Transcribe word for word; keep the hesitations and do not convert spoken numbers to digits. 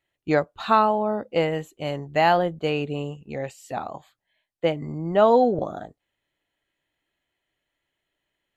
Your power is in validating yourself. Then no one